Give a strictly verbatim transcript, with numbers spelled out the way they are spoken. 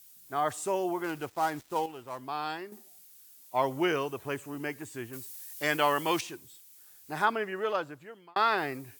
Now our soul, we're going to define soul as our mind, our will, the place where we make decisions, and our emotions. Now how many of you realize if your mind